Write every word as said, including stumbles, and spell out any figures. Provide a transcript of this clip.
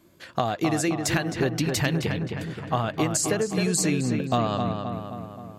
Uh, it is a, ten, a D ten game. Uh, instead of using um,